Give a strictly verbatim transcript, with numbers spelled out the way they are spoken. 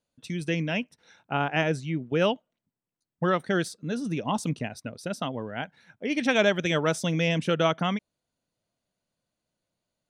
Tuesday night, uh, as you will. We're, of course, and this is the Awesome Cast notes. That's not where we're at. You can check out everything at wrestling mayhem show dot com.